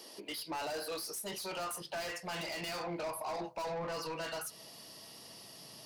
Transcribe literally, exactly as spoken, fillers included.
nicht mal. Also es ist nicht so, dass ich da jetzt meine Ernährung drauf aufbaue oder so, oder dass